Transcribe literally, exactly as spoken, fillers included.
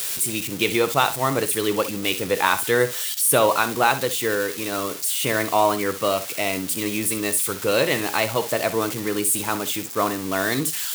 T V can give you a platform, but it's really what you make of it after. So I'm glad that you're, you know, sharing all in your book and, you know, using this for good. And I hope that everyone can really see how much you've grown and learned.